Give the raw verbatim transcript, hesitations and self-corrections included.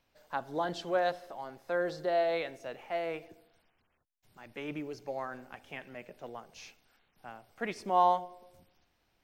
have lunch with on Thursday and said, hey, my baby was born, I can't make it to lunch. Uh, pretty small,